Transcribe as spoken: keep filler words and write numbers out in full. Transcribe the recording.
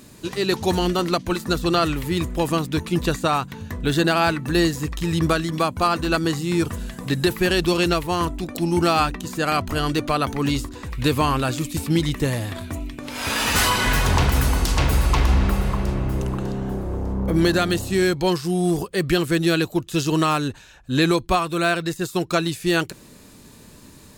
Et le commandant de la police nationale ville-province de Kinshasa, le général Blaise Kilimbalimba, parle de la mesure de déférer dorénavant tout Kouloula qui sera appréhendé par la police devant la justice militaire. Mesdames, Messieurs, bonjour et bienvenue à l'écoute de ce journal. Les léopards de la R D C sont qualifiés en